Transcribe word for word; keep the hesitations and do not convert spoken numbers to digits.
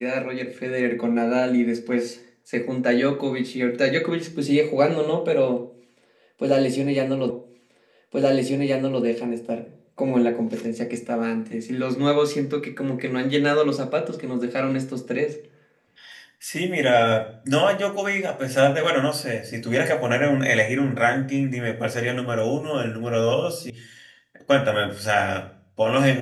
queda Roger Federer con Nadal y después se junta Djokovic y ahorita Djokovic pues sigue jugando, ¿no? Pero pues las lesiones ya no lo, pues las lesiones ya no lo dejan estar como en la competencia que estaba antes. Y los nuevos siento que como que no han llenado los zapatos que nos dejaron estos tres. Sí, mira, no, Djokovic, a pesar de, bueno, no sé, si tuvieras que poner un, elegir un ranking, dime cuál sería el número uno, el número dos, y, cuéntame, o sea, ponlos en